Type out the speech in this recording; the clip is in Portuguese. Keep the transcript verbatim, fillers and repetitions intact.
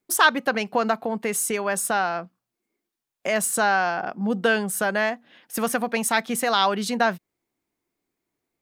sabe também quando aconteceu essa, essa mudança, né? Se você for pensar que, sei lá, a origem da